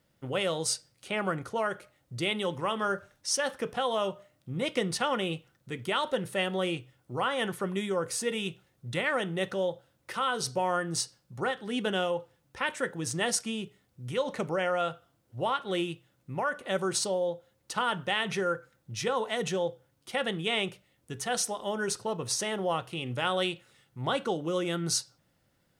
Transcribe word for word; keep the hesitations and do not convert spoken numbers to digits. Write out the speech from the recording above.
Wales, Cameron Clark, Daniel Grummer, Seth Capello, Nick and Tony, the Galpin family, Ryan from New York City, Darren Nickel, Kaz Barnes, Brett Libano, Patrick Wisniewski, Gil Cabrera, Watley, Mark Eversole, Todd Badger, Joe Edgel, Kevin Yank, the Tesla Owners Club of San Joaquin Valley, Michael Williams,